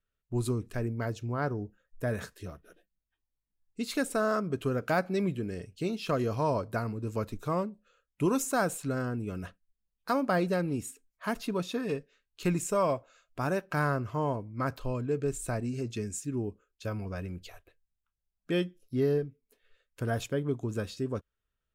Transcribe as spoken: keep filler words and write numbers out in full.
بزرگترین مجموعه رو در اختیار داره. هیچ کس هم به طور قطع نمیدونه که این شایعه ها در مورد واتیکان درسته اصلاً یا نه. اما بعیدم نیست. هر چی باشه کلیسا برای قرنها مطالب صریح جنسی رو جمع آوری میکرده. بیاید یه فلشبک به گذشته واتیکان.